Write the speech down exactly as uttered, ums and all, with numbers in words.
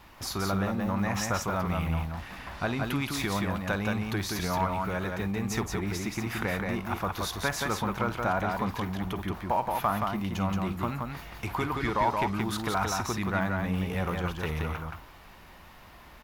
della band non è stato da meno. All'intuizione, al talento istrionico e alle tendenze operistiche di Freddie ha fatto spesso da contraltare il contributo più pop funky di John Deacon e quello più rock e blues classico di Brian May e Roger Taylor.